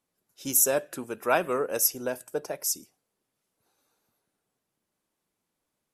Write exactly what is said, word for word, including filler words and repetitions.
he said to the driver as he left the taxi.